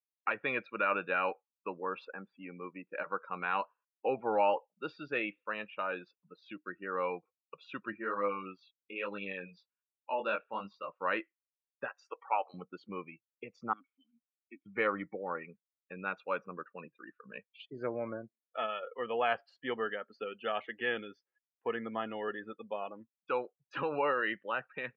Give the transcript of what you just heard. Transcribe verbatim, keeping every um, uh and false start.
I think it's without a doubt the worst M C U movie to ever come out. Overall, this is a franchise of a superhero, of superheroes, aliens, all that fun stuff, right? That's the problem with this movie. It's not fun. It's very boring, and that's why it's number twenty-three for me. She's a woman. Uh, or the last Spielberg episode, Josh again is putting the minorities at the bottom. Don't don't worry, Black Panther